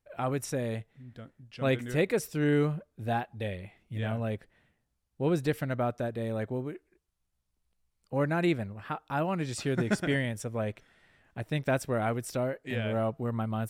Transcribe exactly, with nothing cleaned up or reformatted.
I would say, like, take it. us through that day. You yeah. know, like, what was different about that day? Like, what would, or not even. How, I want to just hear the experience of, like, I think that's where I would start, yeah. and where, I, where my mind